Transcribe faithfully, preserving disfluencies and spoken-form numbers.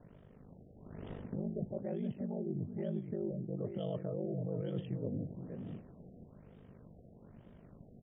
un destacadísimo dirigente de los trabajadores obrero chilenos.